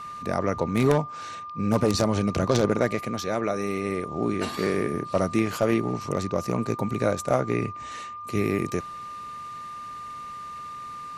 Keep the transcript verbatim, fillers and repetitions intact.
de hablar conmigo, no pensamos en otra cosa. Es verdad que es que no se habla de, uy, es que para ti, Javi, uf, la situación, qué complicada está, que, que te...